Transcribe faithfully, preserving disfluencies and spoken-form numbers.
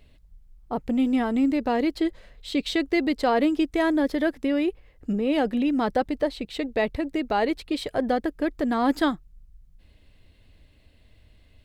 अपने ञ्याणे दे बारे च शिक्षक दे बिचारें गी ध्याना च रखदे होई, में अगली माता पिता शिक्षक बैठक दे बारे च किश हद्दा तगर तनाऽ च आं।